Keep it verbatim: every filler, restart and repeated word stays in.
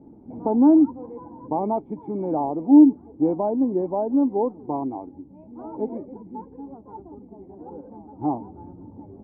տնեն, բանակցություններ արվում եւ այլն եւ այլն, որ բան արվի։ Հա